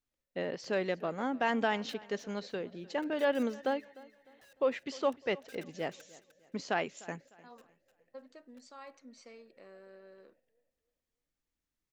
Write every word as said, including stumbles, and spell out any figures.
Ee, söyle bana. Ben de aynı şekilde sana söyleyeceğim. Böyle aramızda hoş bir sohbet edeceğiz. Müsaitsen. Ya, tabii tabii müsaitim şey. e,